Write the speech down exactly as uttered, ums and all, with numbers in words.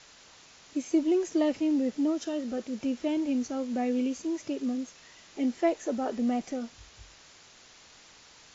His siblings left him with no choice but to defend himself by releasing statements and facts about the matter.